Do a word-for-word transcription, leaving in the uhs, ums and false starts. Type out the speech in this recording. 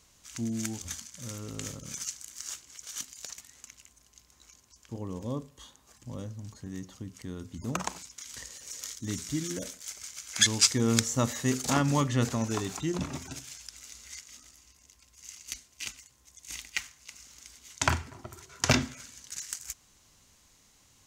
pour, euh, pour l'Europe. Ouais, donc c'est des trucs euh, bidons. Les piles. Donc euh, ça fait un mois que j'attendais les piles.